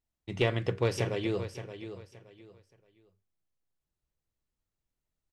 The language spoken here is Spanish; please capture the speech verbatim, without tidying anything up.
Definitivamente puede ser de ayuda.